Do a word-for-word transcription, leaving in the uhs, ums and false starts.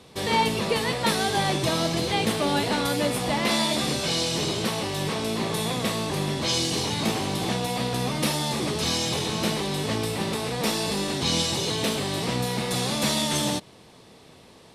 Make a good mother, you're the next boy on the stage.